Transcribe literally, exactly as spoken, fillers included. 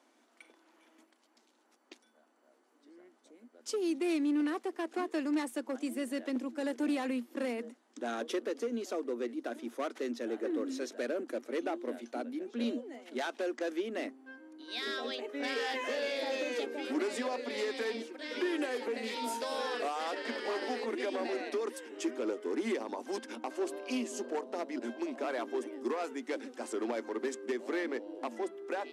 Ce idee minunată ca toată lumea să cotizeze pentru călătoria lui Fred. Da, cetățenii s-au dovedit a fi foarte înțelegători. Să sperăm că Fred a profitat din plin. Iată-l că vine! Ia uitați! Bună ziua, prieteni! Bine ai venit! Ah, cât mă bucur că m-am întors! Ce călătorie am avut! A fost insuportabil! Mâncarea a fost groaznică, ca să nu mai vorbesc de vreme! A fost prea